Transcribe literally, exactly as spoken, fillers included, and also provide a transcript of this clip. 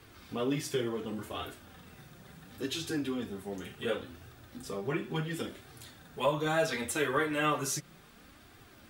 My least favorite, number five. It just didn't do anything for me. Yep. So what do you, what do you think? Well, guys, I can tell you right now, this is